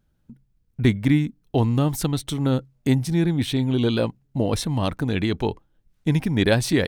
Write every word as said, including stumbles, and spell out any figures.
Degree ഒന്നാം സെമസ്റ്ററിന് engineering വിഷയങ്ങളിലെല്ലാം മോശം mark നേടിയപ്പോ എനിക്ക് നിരാശയായി.